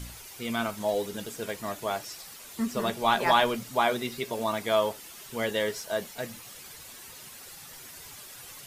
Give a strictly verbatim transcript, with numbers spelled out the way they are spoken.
the amount of mold in the Pacific Northwest. Mm-hmm. So, like, why yeah. why would why would these people want to go where there's a, a